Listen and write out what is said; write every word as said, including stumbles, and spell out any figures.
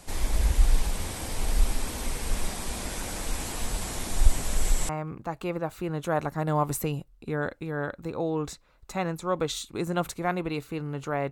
Um, that gave you that feeling of dread. Like, I know obviously your your the old tenants rubbish is enough to give anybody a feeling of dread.